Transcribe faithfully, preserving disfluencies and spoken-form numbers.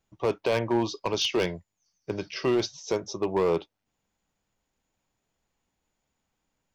But dangles on a string, in the truest sense of the word.